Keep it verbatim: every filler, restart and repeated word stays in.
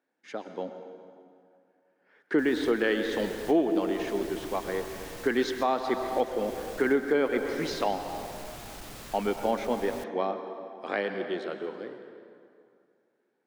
Charbon. Que les soleils sont beaux dans les chaudes soirées, que l'espace est profond, que le cœur est puissant. En me penchant vers toi, reine des adorés,